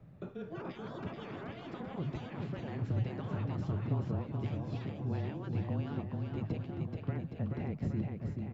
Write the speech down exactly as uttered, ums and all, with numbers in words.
Whenever they going out, they take the grab taxi.